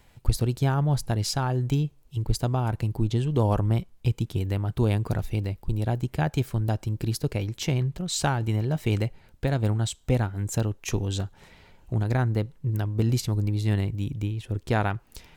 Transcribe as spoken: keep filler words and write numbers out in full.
questo richiamo a stare saldi in questa barca in cui Gesù dorme e ti chiede: ma tu hai ancora fede? Quindi radicati e fondati in Cristo, che è il centro, saldi nella fede per avere una speranza rocciosa. Una grande, una bellissima condivisione di, di Suor Chiara